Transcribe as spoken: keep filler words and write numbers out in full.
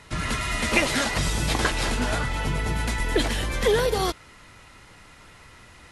ライダー。